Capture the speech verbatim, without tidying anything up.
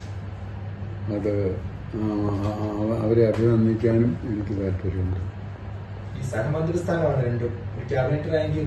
അത് അവരെ അഭിനന്ദിക്കാനും എനിക്ക് താല്പര്യമുണ്ട്.